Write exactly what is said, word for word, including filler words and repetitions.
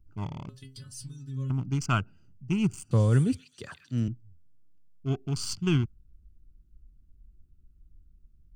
ja, dricka en smoothie. Det är så här, det är för mycket. Mm. Och, och slut